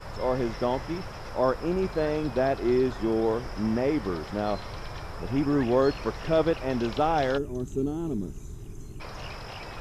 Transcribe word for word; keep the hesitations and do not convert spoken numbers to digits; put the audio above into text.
or his donkey or anything that is your neighbor's. Now, the Hebrew words for covet and desire are synonymous.